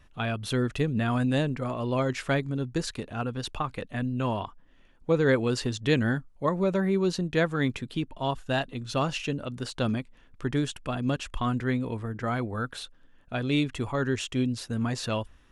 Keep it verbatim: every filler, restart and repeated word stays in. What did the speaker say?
I observed him now and then draw a large fragment of biscuit out of his pocket and gnaw, whether it was his dinner, or whether he was endeavoring to keep off that exhaustion of the stomach produced by much pondering over dry works, I leave to harder students than myself